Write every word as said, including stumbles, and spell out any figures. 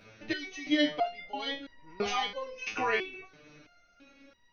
D T A Buddy Boy live on screen.